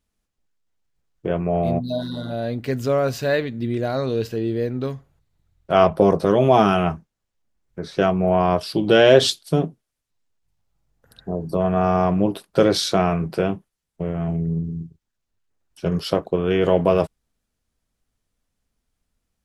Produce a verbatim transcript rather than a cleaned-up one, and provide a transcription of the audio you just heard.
In, Abbiamo eh, in che zona sei di Milano, dove stai vivendo? a Porta Romana, che siamo a sud-est, una zona molto interessante. Ehm, c'è un sacco di roba da